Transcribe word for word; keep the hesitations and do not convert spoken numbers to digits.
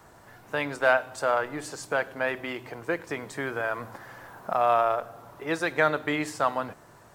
things that uh, you suspect may be convicting to them, uh, is it going to be someone